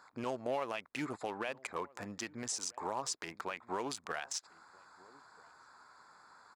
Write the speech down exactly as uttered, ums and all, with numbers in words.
no more like beautiful Redcoat than did Missus Grosbeak like Rosebreast.